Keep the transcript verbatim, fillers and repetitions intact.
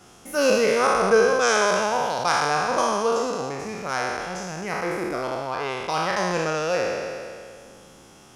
สื่อหรือมาปากแล้วก็ต้องรู้ว่าชื่อผมเป็นชื่อใครเนี่ยไปสื่อกับรปภเองตอนนี้เอาเงินมาเลย